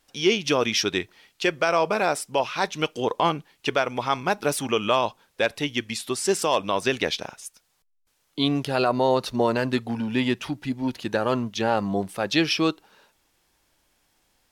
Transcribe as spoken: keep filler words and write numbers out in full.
وضعیه‌ای جاری شده که برابر است با حجم قرآن که بر محمد رسول الله در طی بیست و سه سال نازل گشته است. این کلمات مانند گلوله توپی بود که در آن جمع منفجر شد